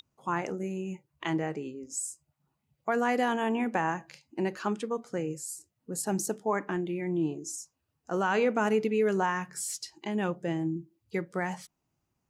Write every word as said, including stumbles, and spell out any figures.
quietly and at ease. Or lie down on your back in a comfortable place with some support under your knees. Allow your body to be relaxed and open, your breath